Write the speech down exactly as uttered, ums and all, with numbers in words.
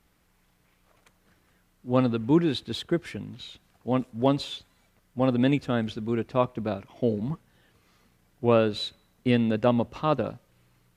One of the Buddha's descriptions, one, once, one of the many times the Buddha talked about home, was in the Dhammapada,